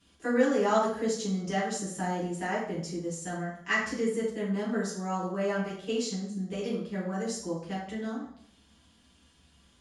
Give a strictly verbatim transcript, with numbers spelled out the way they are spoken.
For really all the Christian Endeavor societies I've been to this summer acted as if their members were all away on vacations and they didn't care whether school kept or not.